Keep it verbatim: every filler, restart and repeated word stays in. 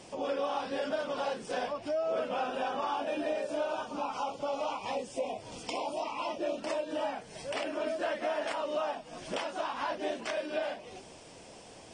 والوادي متغزة والبرلمان اللي سرق محطة حسه يا صحة الذلة المشتكى الله يا صحة الذلة.